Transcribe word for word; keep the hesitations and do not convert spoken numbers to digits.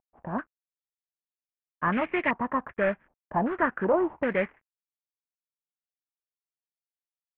か？あの背が高くて髪が黒い人です。